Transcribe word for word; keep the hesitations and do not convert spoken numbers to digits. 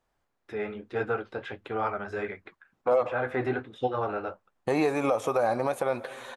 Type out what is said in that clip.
تاني بتقدر انت تشكله على مزاجك، بس مش اه، عارف هي دي اللي تقصدها ولا لا. هي دي اللي اقصدها. يعني مثلا